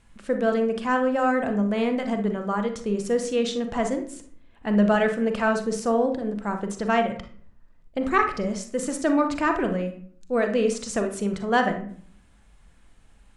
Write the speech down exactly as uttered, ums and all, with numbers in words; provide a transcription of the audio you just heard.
for building the cattle yard on the land that had been allotted to the association of peasants, and the butter from the cows was sold and the profits divided. In practice, the system worked capitally, or at least so it seemed to Levin.